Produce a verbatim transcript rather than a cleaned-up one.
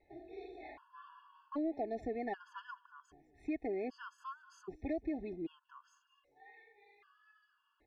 ¿Cómo conoce bien a los alumnos? Siete de ellos son sus propios bisnietos.